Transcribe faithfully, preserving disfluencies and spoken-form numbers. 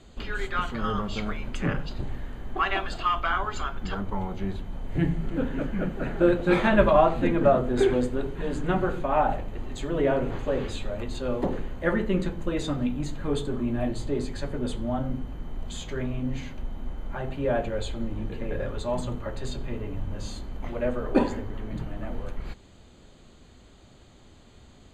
Security dot com screen test. My name is Tom Bowers. I'm a My apologies. the, the kind of odd thing about this was that is number five. It's really out of place, right? So everything took place on the east coast of the United States except for this one strange I P address from the U K that was also participating in this, whatever it was they were doing to my network.